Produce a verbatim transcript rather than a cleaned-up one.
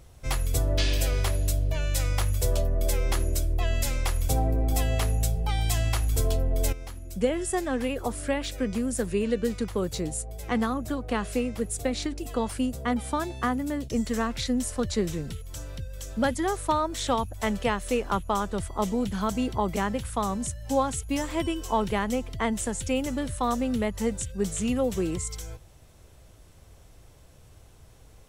There is an array of fresh produce available to purchase, an outdoor cafe with specialty coffee and fun animal interactions for children. Majra Farm Shop and Cafe are part of Abu Dhabi Organic Farms, who are spearheading organic and sustainable farming methods with zero waste.